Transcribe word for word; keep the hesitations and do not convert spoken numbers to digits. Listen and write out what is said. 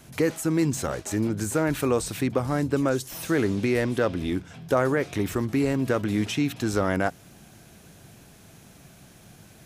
Get some insights in the design philosophy behind the most thrilling B M W directly from B M W Chief Designer